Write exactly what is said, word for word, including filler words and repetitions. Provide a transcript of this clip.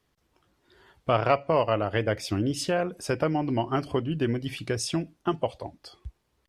Par rapport à la rédaction initiale, cet amendement introduit des modifications importantes.